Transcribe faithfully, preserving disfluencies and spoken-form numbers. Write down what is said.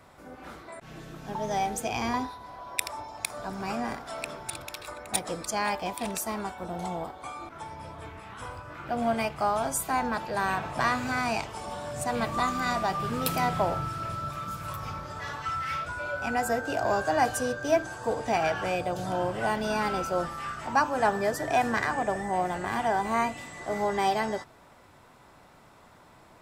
Và bây giờ em sẽ đóng máy lại và kiểm tra cái phần sai mặt của đồng hồ ạ. Đồng hồ này có sai mặt là ba mươi hai ạ, sai mặt ba mươi hai và kính mica cổ. Em đã giới thiệu rất là chi tiết cụ thể về đồng hồ Urania này rồi. Các bác vui lòng nhớ giúp em mã của đồng hồ là mã R hai. Đồng hồ này đang được